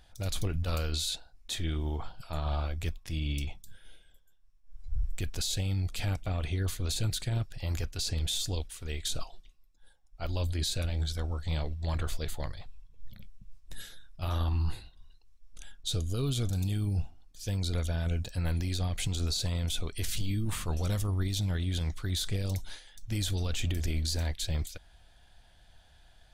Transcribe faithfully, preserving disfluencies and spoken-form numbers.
that's what it does to uh, get the get the same cap out here for the sense cap and get the same slope for the accel. I love these settings. They're working out wonderfully for me. Um, so those are the new things that I've added, and then these options are the same. So if you, for whatever reason, are using Prescale, these will let you do the exact same thing.